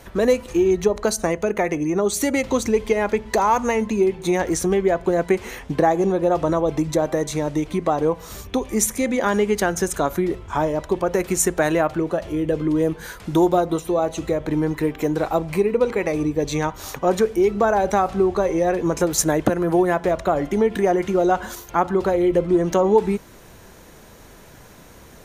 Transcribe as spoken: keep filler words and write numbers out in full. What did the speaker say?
मैंने एक ए, जो आपका स्नाइपर कैटेगरी है ना उससे भी एक कुछ लेके आया यहाँ पे कार नाइन्टी एट। जी हाँ, इसमें भी आपको यहाँ पे ड्रैगन वगैरह बना हुआ दिख जाता है। जी हाँ, देख ही पा रहे हो। तो इसके भी आने के चांसेस काफ़ी हाई। आपको पता है कि इससे पहले आप लोगों का ए डब्ल्यू एम दो बार दोस्तों आ चुका है प्रीमियम क्रेट के अंदर अपग्रेडेबल कैटेगरी का। जी हाँ, और जो एक बार आया था आप लोगों का एयर मतलब स्नाइपर में, वो यहाँ पे आपका अल्टीमेट रियलिटी वाला आप लोगों का ए डब्ल्यू एम था, और वो भी